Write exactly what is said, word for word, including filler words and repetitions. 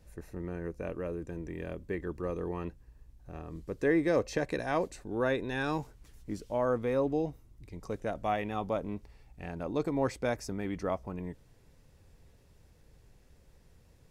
if you're familiar with that, rather than the uh, bigger brother one. Um, but there you go. Check it out right now. These are available. You can click that Buy Now button and uh, look at more specs and maybe drop one in your